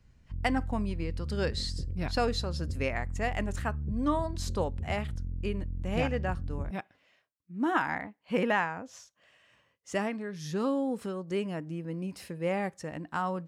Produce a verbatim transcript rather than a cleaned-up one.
En dan kom je weer tot rust. Ja. Zo is zoals het werkt. Hè? En dat gaat non-stop, echt in de hele ja. dag door. Ja. Maar helaas zijn er zoveel dingen die we niet verwerkten en oude